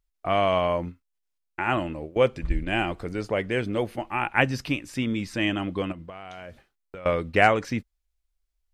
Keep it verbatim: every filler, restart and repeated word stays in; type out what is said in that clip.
Um, I don't know what to do now because it's like there's no fun. I, I just can't see me saying I'm going to buy the Galaxy